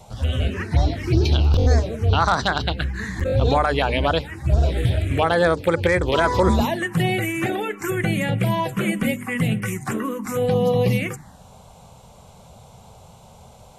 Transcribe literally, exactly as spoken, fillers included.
बड़ा जी आ गया मारे बड़ा जी फुल परेड हो रहा है फुल।